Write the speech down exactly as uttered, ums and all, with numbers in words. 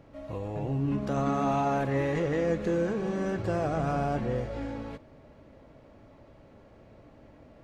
Om Tare Tare